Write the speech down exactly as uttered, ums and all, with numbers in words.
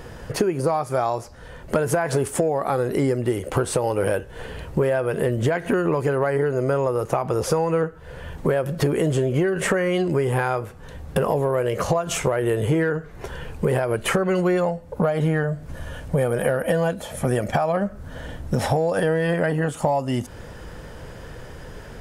Two exhaust valves, but it's actually four on an E M D per cylinder head. We have an injector located right here in the middle of the top of the cylinder. We have two engine gear train. We have an overriding clutch right in here. We have a turbine wheel right here. We have an air inlet for the impeller. This whole area right here is called the